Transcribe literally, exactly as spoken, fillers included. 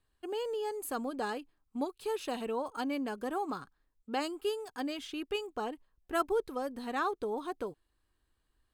Armenian સમુદાય મુખ્ય શહેરો અને નગરોમાં બેંકિંગ અને શિપિંગ પર પ્રભુત્વ ધરાવતો હતો.